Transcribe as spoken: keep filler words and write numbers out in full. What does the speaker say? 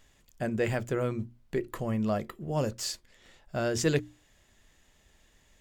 and they have their own Bitcoin-like wallets. Uh, Zilliqa